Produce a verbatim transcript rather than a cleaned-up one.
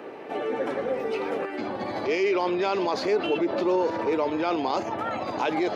এই রমজান মাসের পবিত্র এই রমজান মাস আজকে